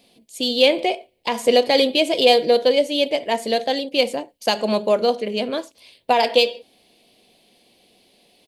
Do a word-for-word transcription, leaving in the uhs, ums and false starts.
siguiente hacer la otra limpieza y el otro día siguiente hacer la otra limpieza, o sea, como por dos, tres días más, para que